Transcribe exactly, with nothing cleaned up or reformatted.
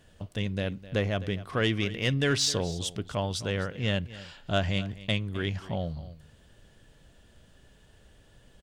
something that they have been craving in their souls because they are in a hang- angry home.